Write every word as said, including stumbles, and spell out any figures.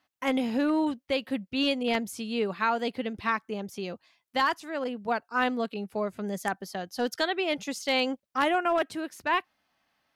and who they could be in the M C U, how they could impact the M C U. That's really what I'm looking for from this episode. So it's going to be interesting. I don't know what to expect.